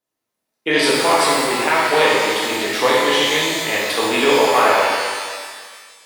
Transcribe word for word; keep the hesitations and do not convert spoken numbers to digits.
It is approximately halfway between Detroit, Michigan and Toledo, Ohio.